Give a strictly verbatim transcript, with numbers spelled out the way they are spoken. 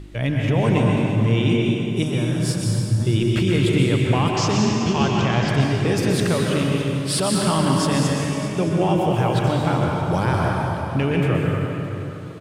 And joining me is the P H D of boxing, podcasting, business coaching, some common sense, the Waffle House, Clint Powell. Wow. New intro.